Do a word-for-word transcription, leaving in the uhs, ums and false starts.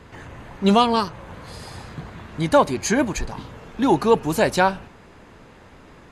你忘了？你到底知不知道六哥不在家？